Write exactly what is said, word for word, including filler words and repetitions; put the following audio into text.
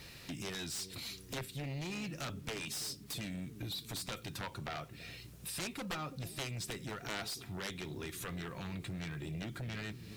is if you need a base to for stuff to talk about, think about the things that you're asked regularly from your own community, new community